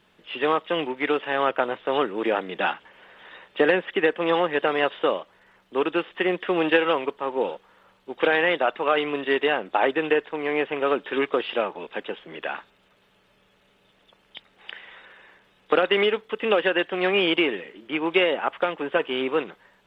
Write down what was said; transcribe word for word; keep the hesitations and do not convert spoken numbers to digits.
지정학적 무기로 사용할 가능성을 우려합니다. 젤렌스키 대통령은 회담에 앞서 노르드 스트림 투 문제를 언급하고 우크라이나의 나토 가입 문제에 대한 바이든 대통령의 생각을 들을 것이라고 밝혔습니다. 브라디미르 푸틴 러시아 대통령이 일 일 미국의 아프간 군사 개입은